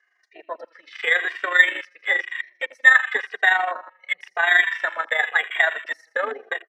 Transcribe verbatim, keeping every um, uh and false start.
people to please share the stories, because it's not just about inspiring someone that might have a disability, but